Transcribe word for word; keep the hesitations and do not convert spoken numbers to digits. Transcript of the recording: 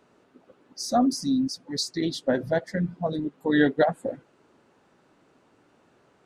Some scenes were staged by veteran Hollywood choreographer.